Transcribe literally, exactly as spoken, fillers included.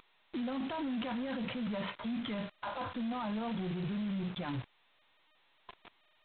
Il entame une carrière ecclésiastique appartenant à l'ordre des dominicains.